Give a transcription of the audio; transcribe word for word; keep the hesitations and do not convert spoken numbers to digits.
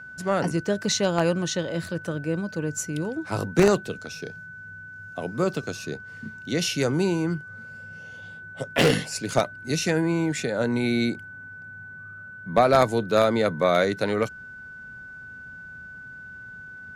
זמן. אז יותר קשה הרעיון מאשר איך לתרגם אותו לציור? הרבה יותר קשה. הרבה יותר קשה. יש ימים, סליחה, יש ימים שאני בא לעבודה מהבית, אני הולך